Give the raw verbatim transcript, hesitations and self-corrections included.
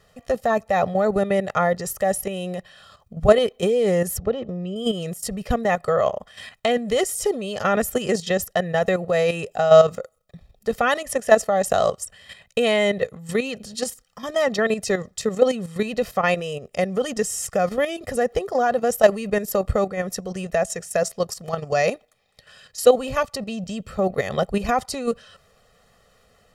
The fact that more women are discussing what it is, what it means to become that girl. And this to me, honestly, is just another way of defining success for ourselves and re just on that journey to, to really redefining and really discovering, because I think a lot of us, like, we've been so programmed to believe that success looks one way. So we have to be deprogrammed. Like, we have to